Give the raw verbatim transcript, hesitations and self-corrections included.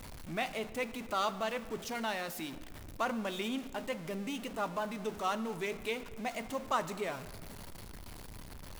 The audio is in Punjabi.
ਮੈਂ ਇੱਥੇ ਕਿਤਾਬ ਬਾਰੇ ਪੁੱਛਣ ਆਇਆ ਸੀ ਪਰ ਮਲੀਨ ਅਤੇ ਗੰਦੀ ਕਿਤਾਬਾਂ ਦੀ ਦੁਕਾਨ ਨੂੰ ਵੇਖ ਕੇ ਮੈਂ ਇੱਥੋਂ ਭੱਜ ਗਿਆ।